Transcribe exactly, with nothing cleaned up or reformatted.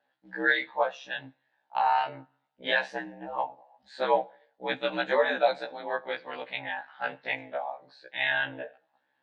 Great question. Um, yes and no. So with the majority of the dogs that we work with, we're looking at hunting dogs. And